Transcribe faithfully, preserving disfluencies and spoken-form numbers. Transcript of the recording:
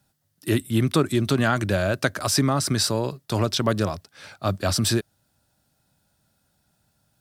jim to, jim to nějak jde, tak asi má smysl tohle třeba dělat. A já jsem si